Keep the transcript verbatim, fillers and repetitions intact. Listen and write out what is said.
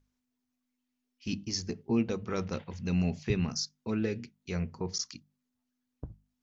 He is the older brother of the more famous Oleg Yankovsky.